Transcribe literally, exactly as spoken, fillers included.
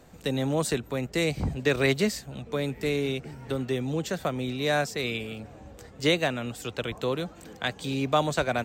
Tenemos el puente de Reyes, un puente donde muchas familias eh, llegan a nuestro territorio. Aquí vamos a garantizar